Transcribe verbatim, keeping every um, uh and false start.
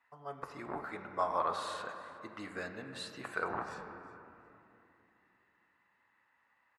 Amtiweg n Meɣres i d-ibanen s tifawt.